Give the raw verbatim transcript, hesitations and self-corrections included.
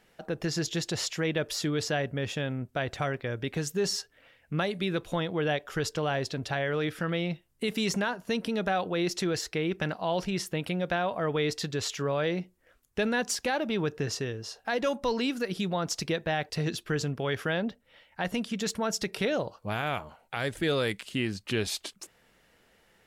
that this is just a straight up suicide mission by Tarka, because this might be the point where that crystallized entirely for me. If he's not thinking about ways to escape and all he's thinking about are ways to destroy, then that's gotta be what this is. I don't believe that he wants to get back to his prison boyfriend. I think he just wants to kill. Wow. I feel like he's just